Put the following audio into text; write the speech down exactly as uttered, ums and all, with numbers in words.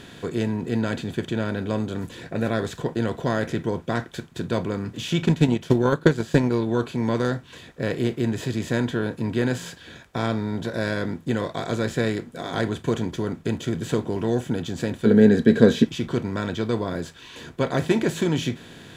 in, in nineteen fifty-nine in London, and then I was you know quietly brought back to, to Dublin. She continued to work as a single working mother uh, in the city centre in Guinness, and um, you know as I say, I was put into an, into the so-called orphanage in Saint Philomena's because she, she couldn't manage otherwise. But I think as soon as she